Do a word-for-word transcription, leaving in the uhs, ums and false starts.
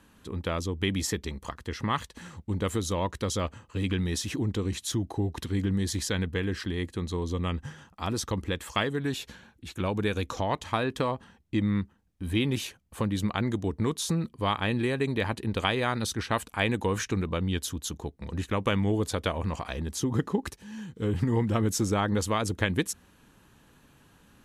und da so Babysitting praktisch macht und dafür sorgt, dass er regelmäßig Unterricht zuguckt, regelmäßig seine Bälle schlägt und so, sondern alles komplett freiwillig. Ich glaube, der Rekordhalter im wenig von diesem Angebot nutzen war ein Lehrling, der hat in drei Jahren es geschafft, eine Golfstunde bei mir zuzugucken. Und ich glaube, bei Moritz hat er auch noch eine zugeguckt, äh, nur um damit zu sagen, das war also kein Witz.